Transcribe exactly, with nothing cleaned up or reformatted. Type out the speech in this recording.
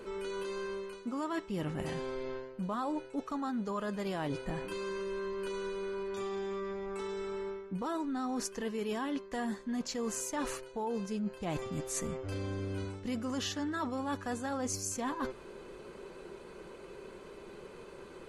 Глава первая. Бал у командора Дориальто. Бал на острове Риальто начался в полдень пятницы. Приглашена была, казалось, вся